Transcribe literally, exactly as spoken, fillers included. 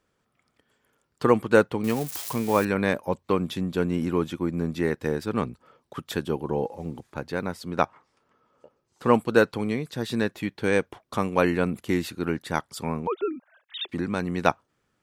트럼프 대통령은 북한과 관련해 어떤 진전이 이루어지고 있는지에 대해서는 구체적으로 언급하지 않았습니다. 트럼프 대통령이 자신의 트위터에 북한 관련 게시글을 작성한 것은 십 일 만입니다.